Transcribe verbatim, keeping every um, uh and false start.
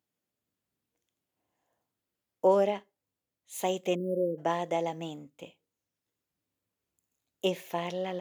Ora sai tenere bada la mente e farla